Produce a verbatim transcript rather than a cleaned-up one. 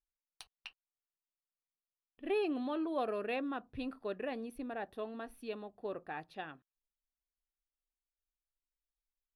Ring moluorore ma pink kod ranyisi maratong' masiemo kor ka acham.